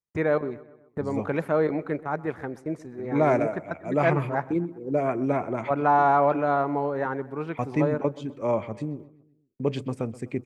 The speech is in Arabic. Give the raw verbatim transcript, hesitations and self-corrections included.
كتير أوي، تبقى بالظبط. مكلفة أوي، ممكن تعدي الخمسين س- يعني لا ممكن تعدي لا لا، مية احنا ألف يعني. حاطين، لا لا لا، ولا ولا مو يعني بروجكت حاطين صغير. بادجت، اه حاطين بادجت مثلا سكه